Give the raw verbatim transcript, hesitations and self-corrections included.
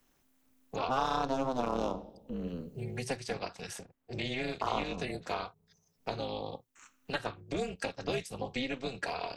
ああ、なるほど、なるほど。うん。めちゃくちゃ良かったです。理由、理由というあか、あの、なんか文化が、ドイツのもうビール文化